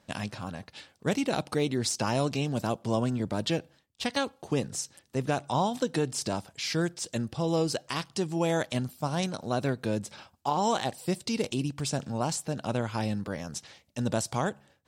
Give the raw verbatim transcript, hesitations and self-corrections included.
Iconic. Ready to upgrade your style game without blowing your budget? Check out Quince. They've got all the good stuff, shirts and polos, activewear, and fine leather goods, all at fifty to eighty percent less than other high-end brands. And the best part?